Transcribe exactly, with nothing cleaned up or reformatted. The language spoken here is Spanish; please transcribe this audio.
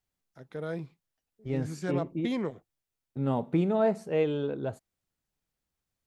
Ah, caray. Y, en, Ese se llama y, y, pino. No, pino es el, la